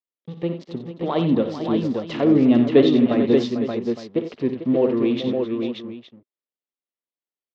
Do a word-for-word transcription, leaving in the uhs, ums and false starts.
He thinks to blind us to his towering ambition by this vindictive moderation.